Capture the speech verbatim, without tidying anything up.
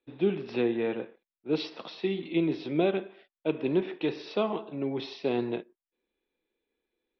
Ddu Lezzayer d asteqsi i nezmer ad d-nefk ass-a n wussan.